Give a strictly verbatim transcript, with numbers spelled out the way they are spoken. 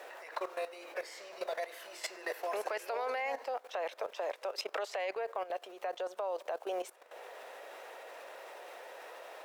E con dei presidi magari fissi delle forze? In questo momento, certo, certo, si prosegue con l'attività già svolta, quindi